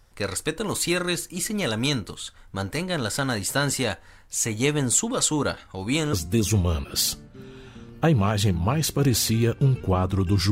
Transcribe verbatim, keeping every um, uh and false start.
que respeten los cierres y señalamientos, mantengan la sana distancia, se lleven su basura ou bien... Desumanas. A imagem mais parecia um quadro do